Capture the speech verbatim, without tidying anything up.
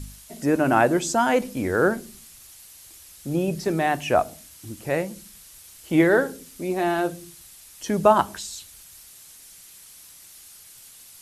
connected on either side here need to match up, okay? Here we have two box.